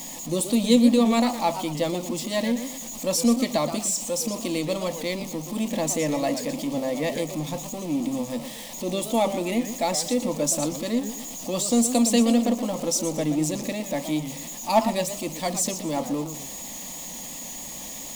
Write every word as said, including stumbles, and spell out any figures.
दोस्तों ये वीडियो हमारा आपके एग्जाम में पूछे जा रहे प्रश्नों के टॉपिक्स, प्रश्नों के लेवल व ट्रेंड को पूरी तरह से एनालाइज करके बनाया गया एक महत्वपूर्ण वीडियो है। तो दोस्तों आप लोग इन्हें कॉन्सेंट्रेट होकर सॉल्व करें, क्वेश्चंस कम सही होने पर पुनः प्रश्नों का रिवीजन करें ताकि आठ अगस्त के थर्ड शिफ्ट में आप लोग